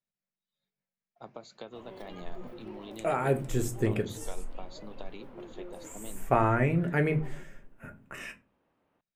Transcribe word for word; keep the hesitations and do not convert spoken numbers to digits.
A pescador de canya i moliner de I just think it's fine. I mean,